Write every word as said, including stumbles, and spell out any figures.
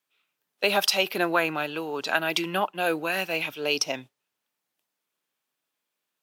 They have taken away my Lord, and I do not know where they have laid him."